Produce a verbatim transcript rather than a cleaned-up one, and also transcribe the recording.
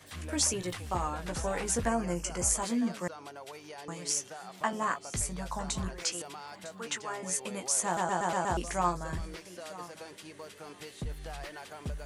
proceeded far before Isabel noted a sudden break, a lapse in her continuity, which was in itself a drama.